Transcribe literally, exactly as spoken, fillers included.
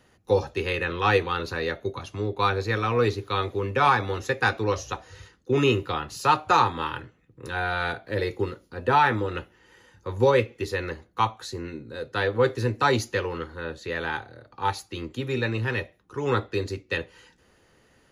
kohti heidän laivansa ja kukas muukaan se siellä olisikaan kuin Daemon setä tulossa kuninkaan satamaan. Ää, eli kun Daemon voitti sen, kaksin, tai voitti sen taistelun siellä Astin kivillä, niin hänet kruunattiin sitten